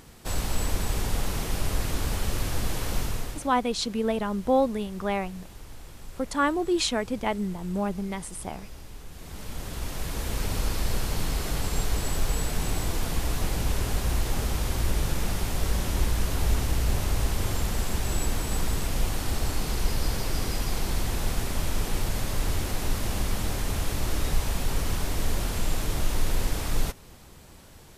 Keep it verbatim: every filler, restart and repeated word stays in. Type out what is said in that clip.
This is why they should be laid on boldly and glaringly, for time will be sure to deaden them more than necessary.